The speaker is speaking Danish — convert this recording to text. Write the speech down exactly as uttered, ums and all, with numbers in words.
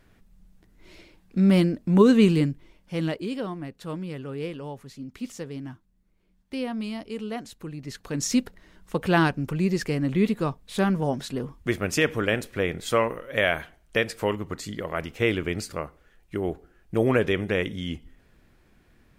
Men modviljen handler ikke om, at Tommy er loyal over for sine pizzavenner. Det er mere et landspolitisk princip, forklarer den politiske analytiker Søren Wormslev. Hvis man ser på landsplan, så er Dansk Folkeparti og Radikale Venstre jo nogle af dem, der i